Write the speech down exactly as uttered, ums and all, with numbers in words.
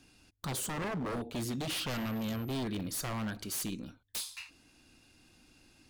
Kasorobo ukizidisha na mia mbili ni sawa na tisini.